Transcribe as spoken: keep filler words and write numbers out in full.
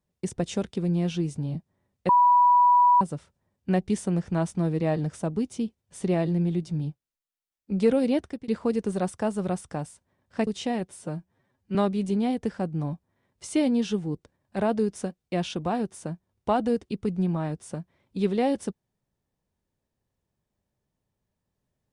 из подчеркивания жизни. Это рассказов, написанных на основе реальных событий с реальными людьми. Герой редко переходит из рассказа в рассказ, хоть получается, но объединяет их одно. Все они живут, радуются и ошибаются, падают и поднимаются, являются